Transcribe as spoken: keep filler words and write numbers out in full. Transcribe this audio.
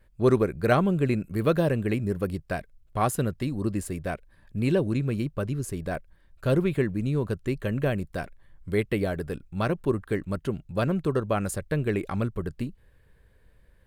ஒருவர் கிராமங்களின் விவகாரங்களை நிர்வகித்தார், பாசனத்தை உறுதி செய்தார், நில உரிமையை பதிவு செய்தார், கருவிகள் விநியோகத்தை கண்காணித்தார், வேட்டையாடுதல், மரப் பொருட்கள் மற்றும் வனம் தொடர்பான சட்டங்களை அமல்படுத்தி.